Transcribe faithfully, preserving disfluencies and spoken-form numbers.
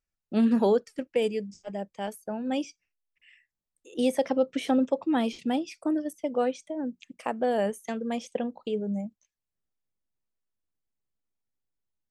um outro período de adaptação, mas isso acaba puxando um pouco mais. Mas quando você gosta, acaba sendo mais tranquilo, né?